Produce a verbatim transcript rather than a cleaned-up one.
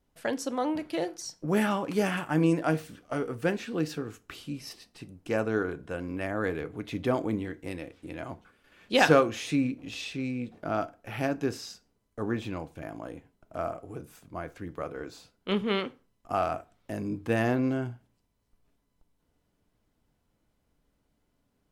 difference among the kids? Well, yeah. I mean, I've, I eventually sort of pieced together the narrative, which you don't when you're in it, you know? Yeah. So she she uh, had this original family uh, with my three brothers. Mm-hmm. Uh, and then